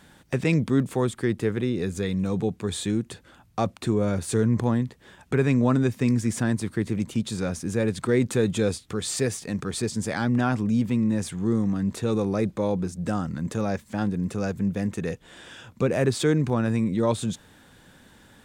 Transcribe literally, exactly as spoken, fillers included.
I think brute force creativity is a noble pursuit up to a certain point. But I think one of the things the science of creativity teaches us is that it's great to just persist and persist and say, I'm not leaving this room until the light bulb is done, until I've found it, until I've invented it. But at a certain point, I think you're also just